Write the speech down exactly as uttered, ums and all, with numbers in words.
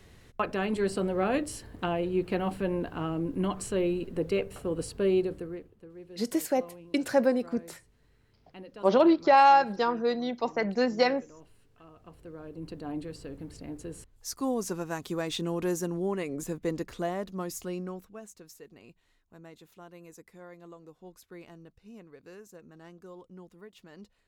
Quite dangerous on the roads. Uh, you can often um, not see the depth or the speed of the, ri- the rivers. Je te souhaite une très bonne écoute. Bonjour Lucas, bienvenue pour cette deuxième. Scores of evacuation orders and warnings have been declared mostly northwest of Sydney, where major flooding is occurring along the Hawkesbury and Nepean rivers at Menangle, North Richmond,